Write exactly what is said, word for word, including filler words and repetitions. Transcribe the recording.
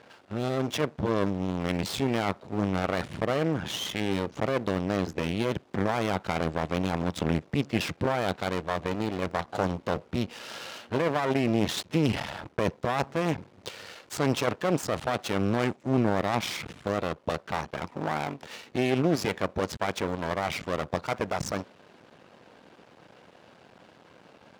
Încep emisiunea cu un refren și fredonez de ieri: ploaia care va veni a moțului Pitiș, ploaia care va veni le va contopi, le va liniști pe toate. Să încercăm să facem noi un oraș fără păcate. Acum e iluzie că poți face un oraș fără păcate, dar să